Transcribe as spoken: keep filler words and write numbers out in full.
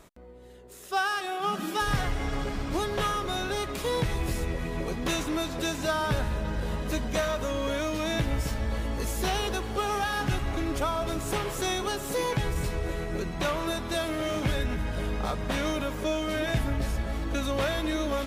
Fire on fire, we're normally kids with this much desire. Together we're winners. They say that we're out of control and some say we're sinners, but don't let them ruin our beautiful rhythms. Cause when you